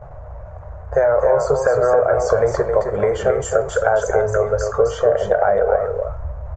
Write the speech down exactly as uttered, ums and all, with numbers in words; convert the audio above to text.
There are also several isolated populations such as in Nova Scotia and Iowa.